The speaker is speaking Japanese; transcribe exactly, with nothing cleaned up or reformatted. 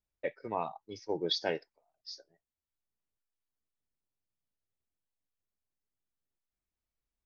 え熊に遭遇したりとかでしたね。